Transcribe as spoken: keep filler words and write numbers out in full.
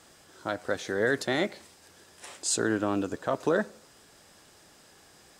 high pressure air tank inserted onto the coupler.